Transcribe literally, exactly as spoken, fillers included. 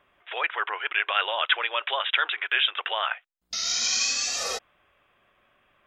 Void where prohibited by law. twenty-one plus. Terms and conditions apply.